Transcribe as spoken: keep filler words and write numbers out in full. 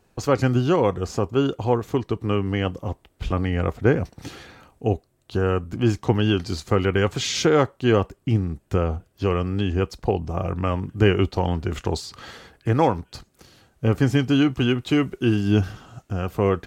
Så verkligen det gör det, så att vi har fullt upp nu med att planera för det. Och eh, vi kommer givetvis följa det. Jag försöker ju att inte göra en nyhetspodd här, men det uttalandet är förstås enormt. Det finns en intervju på YouTube i, eh, för